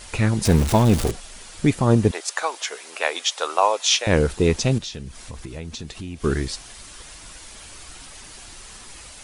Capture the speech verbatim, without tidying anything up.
accounts in the Bible, we find that its culture engaged a large share of the attention of the ancient Hebrews.